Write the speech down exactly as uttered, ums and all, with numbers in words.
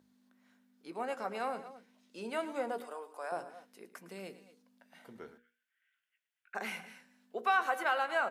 이번에 가면 이 년 후에나 돌아올 거야. 근데 근데? 아, 오빠가 가지 말라면